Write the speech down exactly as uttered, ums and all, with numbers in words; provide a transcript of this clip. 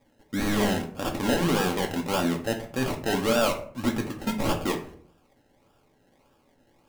Mais personnellement, j'entends pas le texte pour voir de cette séparation.